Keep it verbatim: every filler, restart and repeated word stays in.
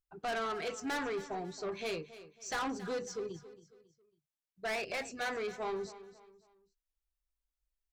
But um, it's memory foam, so hey, sounds good to me, right? It's memory foam.